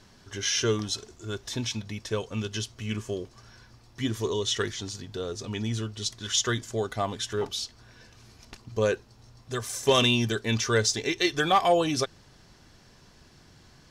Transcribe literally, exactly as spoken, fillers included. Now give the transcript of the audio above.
just shows the attention to detail and the just beautiful, beautiful illustrations that he does. I mean, these are just they're straightforward comic strips, but they're funny, they're interesting. It, it, they're not always like